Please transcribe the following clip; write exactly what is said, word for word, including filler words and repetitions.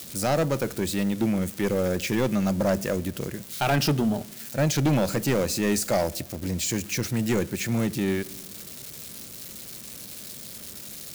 заработок, то есть я не думаю в первоочередно набрать аудиторию. А раньше думал? Раньше думал, хотелось, я искал, типа, блин, что ж мне делать, почему эти